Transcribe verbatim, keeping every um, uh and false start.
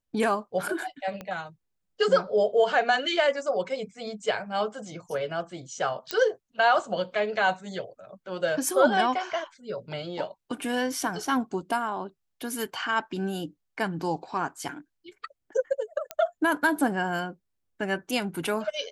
有，我不太尴尬。就是我我还蛮厉害，就是我可以自己讲，然后自己回，然后自己笑，就是哪有什么尴尬之有呢？对不对？可是我没有尴尬之有，没有。我觉得想象不到，就是他比你更多夸奖，那那整个整个店不就